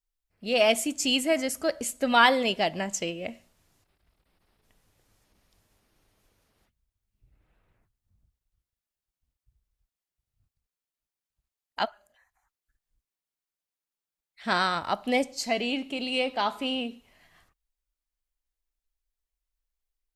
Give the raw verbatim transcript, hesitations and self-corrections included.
ये ऐसी चीज है जिसको इस्तेमाल नहीं करना चाहिए। अब हाँ, अपने शरीर के लिए काफी।